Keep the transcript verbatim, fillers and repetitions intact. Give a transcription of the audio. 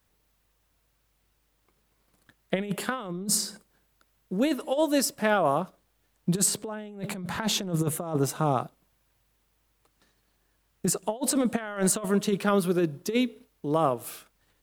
And he comes with all this power, displaying the compassion of the Father's heart. This ultimate power and sovereignty comes with a deep love.